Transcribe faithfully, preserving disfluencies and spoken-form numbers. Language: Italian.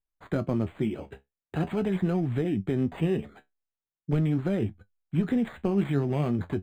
Step on the field. That's why there's no vape in team. When you vape, you can expose your lungs to